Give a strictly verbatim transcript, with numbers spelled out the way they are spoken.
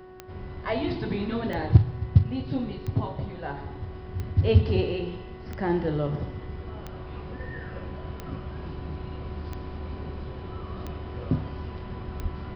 I used to be known as Little Miss Popular, aka Scandalous.